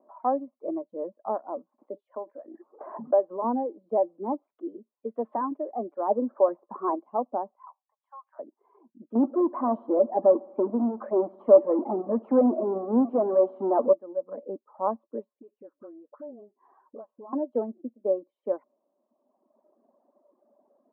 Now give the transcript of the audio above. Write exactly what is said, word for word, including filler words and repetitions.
hardest images are of the children. Svetlana Zhevnevsky is the founder and driving force behind Help Us, Help the Children. Deeply passionate about saving Ukraine's children and nurturing a new generation that will deliver a prosperous future for Ukraine, Svetlana joins me today to share